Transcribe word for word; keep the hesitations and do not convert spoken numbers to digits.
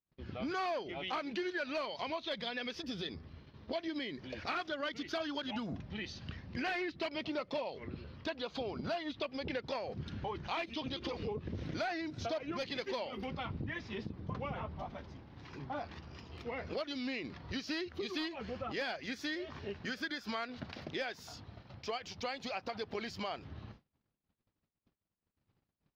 No, I'm giving you a law. I'm also a Ghanaian, I'm a citizen. What do you mean? Please. I have the right Please. to tell you what to do. Please. Let him stop making a call. Take your phone. Let him stop making a call. Oh, I took the call. Let him stop uh, making a call. Yes, yes. What do you mean? You see? You see? Yeah, you see? You see this man? Yes. Try to trying to attack the policeman.